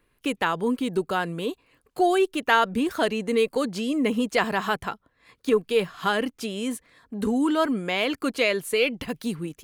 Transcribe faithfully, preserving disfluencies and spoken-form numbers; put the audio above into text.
کتابوں کی دکان میں کوئی کتاب بھی خریدنے کو جی نہیں چاہ رہا تھا کیونکہ ہر چیز دھول اور میل کچیل سے ڈھکی ہوئی تھی۔